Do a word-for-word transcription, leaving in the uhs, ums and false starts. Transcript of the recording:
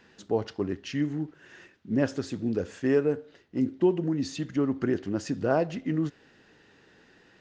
transporte coletivo nesta segunda-feira em todo o município de Ouro Preto, na cidade e nos